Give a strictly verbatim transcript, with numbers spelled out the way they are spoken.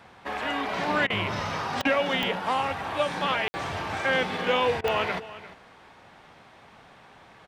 Two, three. Joey hogs the mic, and no one